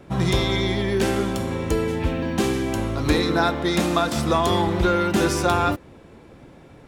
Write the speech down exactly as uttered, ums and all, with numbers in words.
Here, I may not be much longer this I